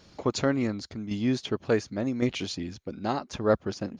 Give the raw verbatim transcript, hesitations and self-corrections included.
Quaternions can be used to replace many matrices, but not to represent